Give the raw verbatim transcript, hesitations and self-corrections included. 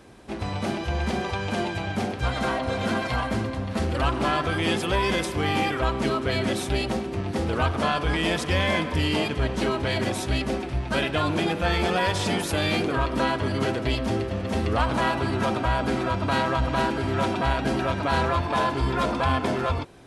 The rock-a-bye boogie is the latest way to rock your baby to sleep. The rock-a-bye boogie is guaranteed to put your baby to sleep. But it don't mean a thing unless you sing the rock-a-bye boogie with a beat. Rock-a-bye boogie, rock-a-bye boogie, rock-a-bye, rock-a-bye boogie, rock-a-bye boogie, rock-a-bye, rock-a-bye boogie, rock-a-bye boogie, rock-a-bye.